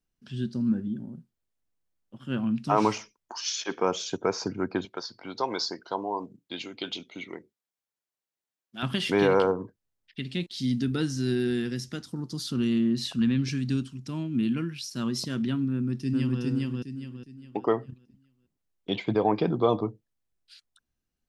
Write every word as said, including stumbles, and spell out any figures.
plus de temps de ma vie, en vrai. Après, en même temps, Ah, moi, je... je, je sais pas, je sais pas si c'est le jeu auquel j'ai passé le plus de temps, mais c'est clairement un des jeux auxquels j'ai le plus joué. mais après, je suis Mais quelqu'un euh, je suis quelqu'un qui, de base, euh, reste pas trop longtemps sur les, sur les mêmes jeux vidéo tout le temps, mais LoL, ça a réussi à bien me, me tenir, me tenir, me tenir, me tenir, me tenir, me ok. tenir. Et tu fais des ranked ou pas un peu?